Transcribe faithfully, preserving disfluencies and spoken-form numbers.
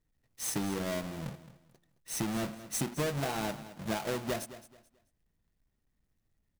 c'est euh, c'est c'est pas de la de la orgasme.